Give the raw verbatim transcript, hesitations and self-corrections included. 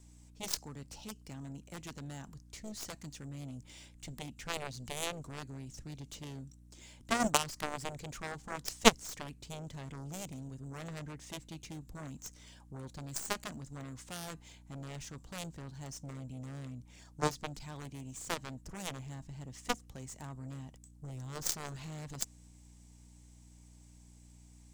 He scored a takedown on the edge of the mat with two seconds remaining to beat trainers Dan Gregory three to two. Don Bosco was in control for its fifth straight team title, leading with one hundred fifty-two points. Wilton is second with one hundred five, and Nashua Plainfield has ninety-nine. Lisbon tallied eighty-seven, three and a half ahead of fifth place Alburnett. We also have a